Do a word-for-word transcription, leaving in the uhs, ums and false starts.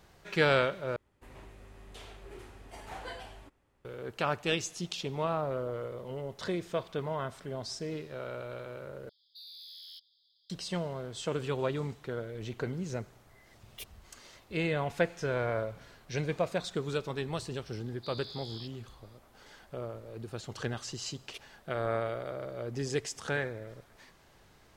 Euh, euh, caractéristiques chez moi euh, ont très fortement influencé euh, la fiction euh, sur le Vieux Royaume que j'ai commise. Et en fait, euh, je ne vais pas faire ce que vous attendez de moi, c'est-à-dire que je ne vais pas bêtement vous lire euh, de façon très narcissique euh, des extraits euh,